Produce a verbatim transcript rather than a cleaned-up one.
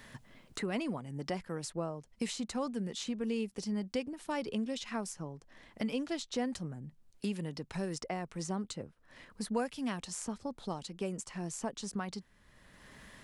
To anyone in the decorous world, if she told them that she believed that in a dignified English household, an English gentleman, even a deposed heir presumptive, was working out a subtle plot against her such as might